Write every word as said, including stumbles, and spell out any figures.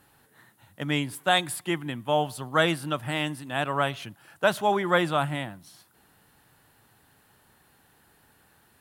It means thanksgiving involves the raising of hands in adoration. That's why we raise our hands.